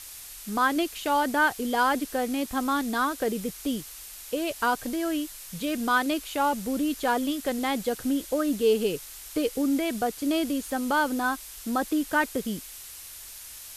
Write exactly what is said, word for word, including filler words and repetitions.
मानेकशॅा दा इलाज करने थमां नांह् करी दित्ती, एह् आखदे होई जे मानेकशॅा बुरी चाल्लीं कन्नै जखमी होई गे हे ते उं'दे बचने दी संभावना मती घट्ट ही।